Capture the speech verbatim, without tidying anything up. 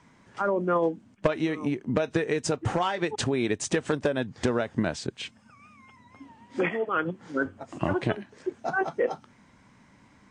I don't know. But you, you but the, it's a private tweet. It's different than a direct message. Wait, hold on. Hold on. Okay.